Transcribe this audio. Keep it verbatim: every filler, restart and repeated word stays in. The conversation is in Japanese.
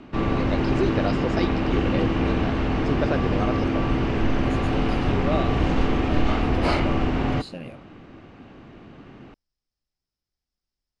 なんか気づいたらストサイ気球がね、なんか追加されてて分かっとったわ。ストサイ気球は、どうしたらいいよ。